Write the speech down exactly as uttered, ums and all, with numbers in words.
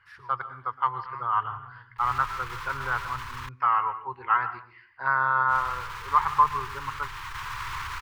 تستطيع ان انت تحافظ كده على على نفسك، بتقلل الاعتماد ان انت على الوقود العادي. آه الواحد برضه زي ما قلت